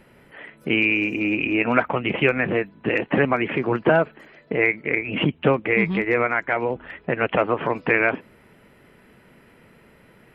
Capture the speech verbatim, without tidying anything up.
y, y en unas condiciones de, de extrema dificultad, eh, eh, insisto, que, uh-huh. que llevan a cabo en nuestras dos fronteras